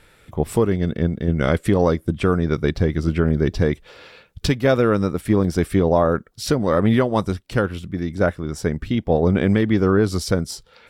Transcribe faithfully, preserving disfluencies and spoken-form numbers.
equal footing, and, and, and I feel like the journey that they take is a journey they take together, and that the feelings they feel are similar. I mean, you don't want the characters to be the, exactly the same people, and, and maybe there is a sense